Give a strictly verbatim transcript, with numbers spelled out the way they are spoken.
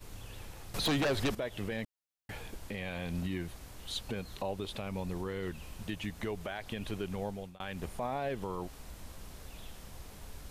So you guys get back to Vancouver, and you've spent all this time on the road. Did you go back into the normal nine to five, or